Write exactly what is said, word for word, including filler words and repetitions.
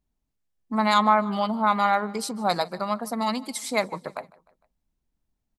মানে আমার মনে হয় আমার আরো বেশি ভয় লাগবে। তোমার কাছে আমি অনেক কিছু শেয়ার করতে পারি।